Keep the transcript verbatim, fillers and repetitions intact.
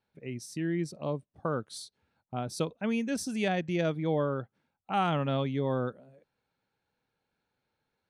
a series of perks. Uh, so, I mean, this is the idea of your, I don't know, your